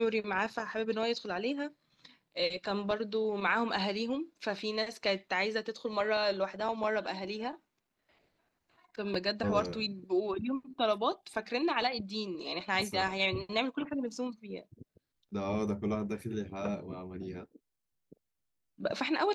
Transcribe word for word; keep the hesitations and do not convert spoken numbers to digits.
ميموري معاه فحابب ان هو يدخل عليها. كان برضو معاهم اهاليهم، ففي ناس كانت عايزه تدخل مره لوحدها ومره باهاليها. كان بجد حوار آه. طويل، وليهم طلبات فاكرين علاء الدين، يعني احنا عايزين صح. يعني نعمل كل حاجه نفسهم فيها. ده اه ده كل واحد داخل يحقق وعمليها. فاحنا اول